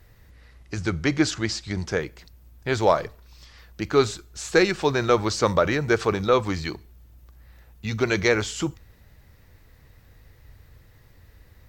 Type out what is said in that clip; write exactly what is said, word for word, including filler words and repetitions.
is the biggest risk you can take. Here's why. Because say you fall in love with somebody and they fall in love with you. You're going to get a super